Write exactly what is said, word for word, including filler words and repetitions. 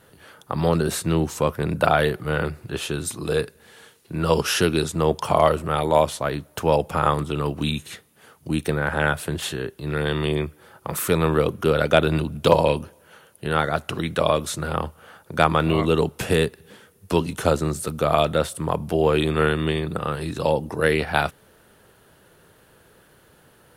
I'm on this new fucking diet, man. This shit's lit. No sugars, no carbs, man. I lost like twelve pounds in a week, week and a half and shit. You know what I mean? I'm feeling real good. I got a new dog. You know, I got three dogs now. I got my new wow. little pit. Boogie Cousins the God. That's my boy, you know what I mean? Uh, he's all gray, half